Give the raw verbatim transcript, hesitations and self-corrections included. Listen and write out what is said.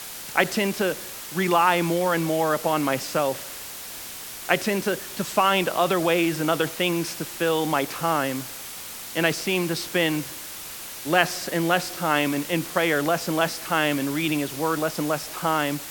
I tend to rely more and more upon myself. I tend to, to find other ways and other things to fill my time. And I seem to spend less and less time in, in prayer, less and less time in reading his word, less and less time